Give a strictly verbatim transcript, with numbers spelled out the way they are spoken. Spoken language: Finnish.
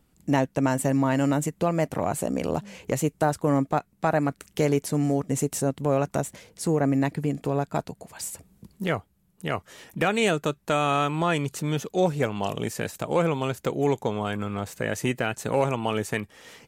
näyttämään sen mainonnan sitten tuolla metroasemilla. Ja sitten taas kun on pa- paremmat kelit sun muut, niin sitten se voi olla taas suuremmin näkyvin tuolla katukuvassa. Joo. Joo. Daniel tota, mainitsi myös ohjelmallisesta, ohjelmallisesta ulkomainonnasta ja siitä, että se ohjelmallisen